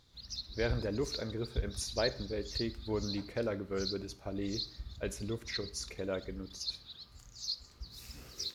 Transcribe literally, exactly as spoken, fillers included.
Während der Luftangriffe im Zweiten Weltkrieg wurden die Kellergewölbe des Palais als Luftschutzkeller genutzt.